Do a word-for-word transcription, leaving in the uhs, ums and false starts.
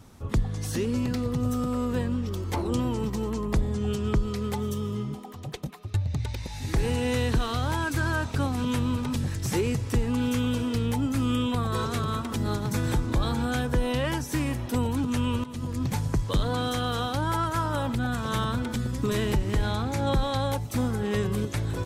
සියුවෙන් උණුහුමෙන් වේහාදකම් සිතින් මා මහදේ සිතුම් පානා මේ ආත්මයෙන්